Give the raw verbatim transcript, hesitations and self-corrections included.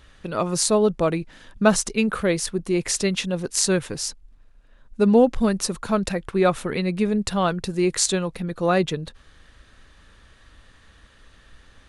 of a solid body must increase with the extension of its surface. The more points of contact we offer in a given time to the external chemical agent,